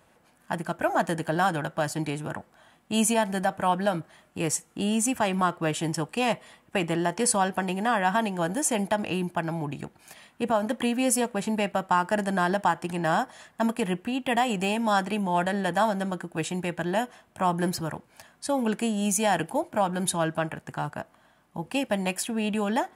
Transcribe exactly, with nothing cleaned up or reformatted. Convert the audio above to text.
அதுக்கப்புறம் மற்றதுக்கெல்லாம் அதோட பர்சன்டேஜ் வரும். ஈஸியாக இருந்ததா problem? S, easy five mark questions. Okay, இப்போ இது எல்லாத்தையும் சால்வ் பண்ணிங்கன்னா அழகாக நீங்கள் வந்து சென்டம் எய்ம் பண்ண முடியும். இப்போ வந்து ப்ரீவியஸ் இயர் கொஷின் பேப்பர் பார்க்கறதுனால பார்த்தீங்கன்னா நமக்கு ரிப்பீட்டடாக இதே மாதிரி மாடலில் தான் வந்து நமக்கு கொஷின் பேப்பரில் ப்ராப்ளம்ஸ் வரும். ஸோ உங்களுக்கு ஈஸியாக இருக்கும் ப்ராப்ளம் சால்வ் பண்ணுறதுக்காக. ஓகே, இப்போ நெக்ஸ்ட் வீடியோவில்